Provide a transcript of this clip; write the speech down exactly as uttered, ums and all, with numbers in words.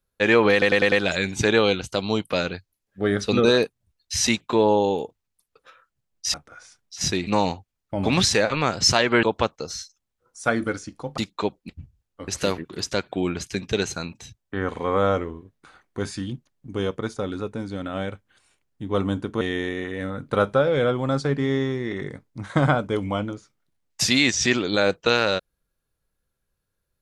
En serio, vela, vela, en serio, vela, está muy padre. Voy a Son explorar. de psico... Sí, no. ¿Cómo ¿Cómo? se llama? Cyberpsicópatas. Cyberpsicópata. Psico... Ok, Está, está cool, está interesante. qué raro. Pues sí, voy a prestarles atención a ver. Igualmente, pues eh, trata de ver alguna serie de humanos. Sí, sí, la la neta.